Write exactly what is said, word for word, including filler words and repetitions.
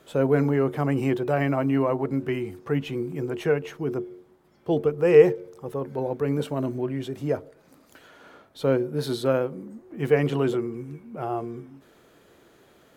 So when we were coming here today and I knew I wouldn't be preaching in the church with a pulpit there, I thought, well, I'll bring this one and we'll use it here. So this is uh, evangelism um,